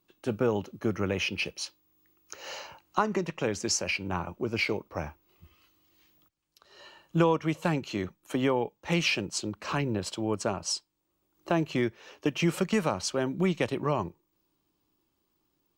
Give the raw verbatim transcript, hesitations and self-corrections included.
to build good relationships. I'm going to close this session now with a short prayer. Lord, we thank you for your patience and kindness towards us. Thank you that you forgive us when we get it wrong.